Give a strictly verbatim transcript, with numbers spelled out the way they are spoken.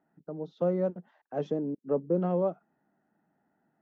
أنت مسيّر عشان ربنا هو